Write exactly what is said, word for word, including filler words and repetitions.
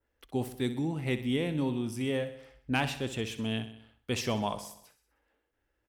گفتگو هدیه نوروزی نشر چشمه به شماست.